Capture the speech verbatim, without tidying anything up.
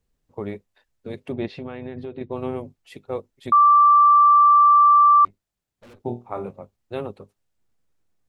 করি। তো একটু বেশি মাইনের যদি কোনো শিক্ষক শিক্ষক খুব ভালো হয়, জানো তো।